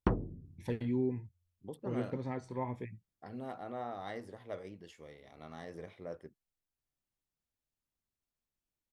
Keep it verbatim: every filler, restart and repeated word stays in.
الفيوم؟ بص ولا انت انا مثلا عايز تروحها فين؟ انا انا عايز رحله بعيده شويه، يعني انا عايز رحله